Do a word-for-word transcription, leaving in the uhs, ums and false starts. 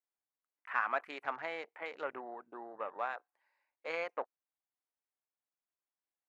ถามมาทีทำให้ให้เราดูดูแบบว่า เอ๊ะตก